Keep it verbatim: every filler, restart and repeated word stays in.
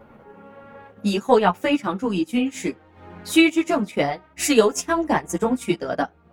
以后要非常注意军事，须知政权是由枪杆子中取得的。